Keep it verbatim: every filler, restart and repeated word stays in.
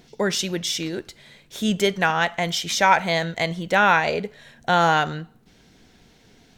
or she would shoot. He did not, and she shot him, and he died. Um,